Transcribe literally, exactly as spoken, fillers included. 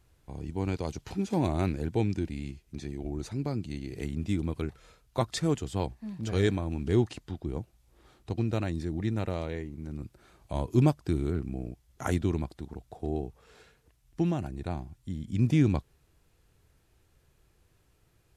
어, 이번에도 아주 풍성한 앨범들이 이제 올 상반기에 인디 음악을 꽉 채워줘서 음. 저의 네. 마음은 매우 기쁘고요. 더군다나 이제 우리나라에 있는 어, 음악들, 뭐 아이돌 음악도 그렇고 뿐만 아니라 이 인디 음악